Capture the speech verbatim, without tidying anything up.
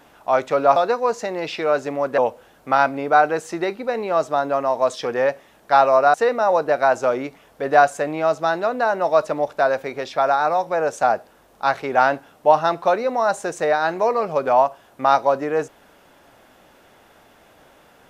آیت الله صادق حسینی شیرازی مدعی مبنی بر رسیدگی به نیازمندان آغاز شده، قرار است سه مواد غذایی به دست نیازمندان در نقاط مختلف کشور عراق برسد. اخیراً با همکاری مؤسسه انوار الهدی مقادیر